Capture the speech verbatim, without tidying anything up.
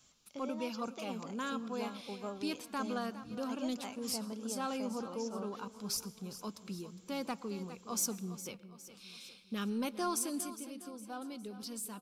v podobě horkého nápoje, pět tablet do hrnečku, zaliju horkou vodou a postupně odpijím. To je takový můj osobní tip. Na meteosensitivitu velmi dobře